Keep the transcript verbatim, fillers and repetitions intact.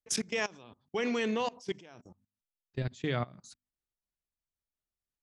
together when we're not together. De aceea